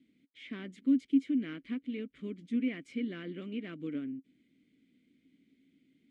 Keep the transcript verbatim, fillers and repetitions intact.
সাজগোজ কিছু না থাকলেও ঠোঁট জুড়ে আছে লাল রঙের আবরণ।